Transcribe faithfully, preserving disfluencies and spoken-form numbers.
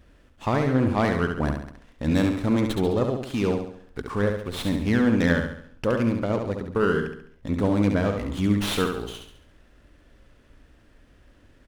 Higher and higher it went, and then coming to a level keel, the craft was sent here and there, darting about like a bird, and going about in huge circles.